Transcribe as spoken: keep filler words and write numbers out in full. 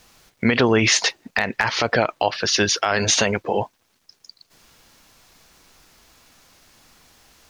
Middle East and Africa offices are in Singapore.